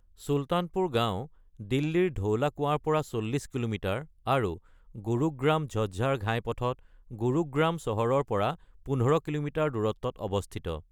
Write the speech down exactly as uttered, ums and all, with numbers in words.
চুলতানপুৰ গাঁও দিল্লীৰ ধৌলা কুৱাৰ পৰা চল্লিশ কিলোমিটাৰ আৰু গুৰুগ্ৰাম-ঝজ্জাৰ ঘাইপথত গুৰুগ্ৰাম চহৰৰ পৰা পোন্ধৰ কিলোমিটাৰ দূৰত্বত অৱস্থিত।